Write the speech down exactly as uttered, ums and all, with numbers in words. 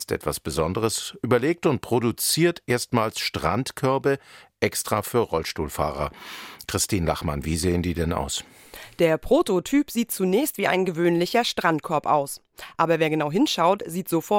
etwas Besonderes überlegt und produziert erstmals Strandkörbe extra für Rollstuhlfahrer. Christine Lachmann, wie sehen die denn aus? Der Prototyp sieht zunächst wie ein gewöhnlicher Strandkorb aus. Aber wer genau hinschaut, sieht sofort,